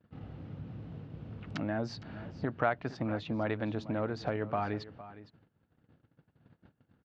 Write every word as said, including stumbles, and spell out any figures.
And as you're practicing this, you might even just notice how your body's